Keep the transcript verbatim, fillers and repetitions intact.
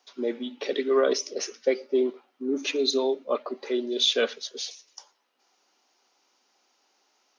may be categorized as affecting mucosal or cutaneous surfaces.